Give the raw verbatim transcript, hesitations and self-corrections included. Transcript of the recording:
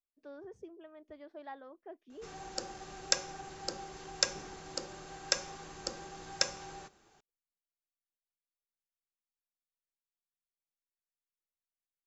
Entonces simplemente yo soy la loca aquí.